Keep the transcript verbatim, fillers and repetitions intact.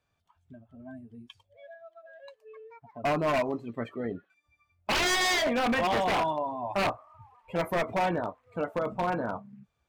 I've never heard of any of these. Oh no, I wanted to press green. Hey! No, I meant to press that! Oh! Can I throw a pie now? Can I throw a pie now?